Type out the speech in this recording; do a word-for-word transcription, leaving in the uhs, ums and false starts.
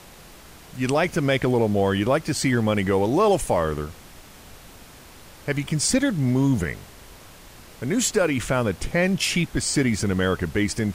you'd like to make a little more. You'd like to see your money go a little farther. Have you considered moving? A new study found the ten cheapest cities in America based in